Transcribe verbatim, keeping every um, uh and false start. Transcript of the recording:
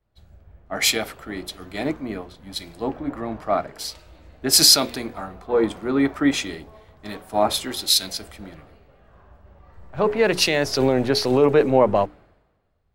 Our chef creates organic meals using locally grown products. This is something our employees really appreciate, and it fosters a sense of community. I hope you had a chance to learn just a little bit more about